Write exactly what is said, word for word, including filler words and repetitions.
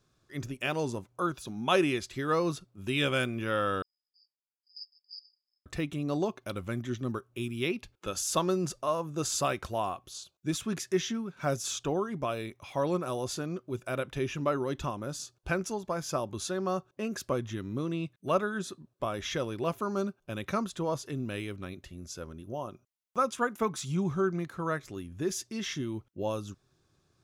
into the annals of Earth's mightiest heroes, the Avengers. Taking a look at Avengers number eighty-eight, The Summons of the Cyclops. This week's issue has story by Harlan Ellison with adaptation by Roy Thomas, pencils by Sal Buscema, inks by Jim Mooney, letters by Shelley Lefferman, and it comes to us in May of nineteen seventy-one. That's right, folks, you heard me correctly. This issue was